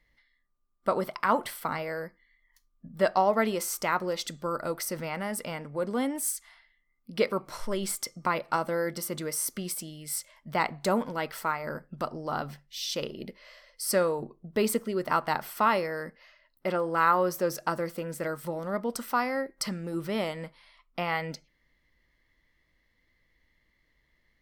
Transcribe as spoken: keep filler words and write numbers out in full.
But without fire, the already established bur oak savannas and woodlands get replaced by other deciduous species that don't like fire but love shade. So basically without that fire, it allows those other things that are vulnerable to fire to move in and